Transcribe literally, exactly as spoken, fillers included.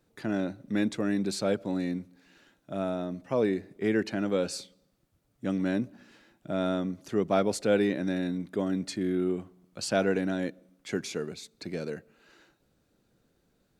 kind of mentoring, discipling, um, probably eight or ten of us young men um, through a Bible study and then going to a Saturday night church service together.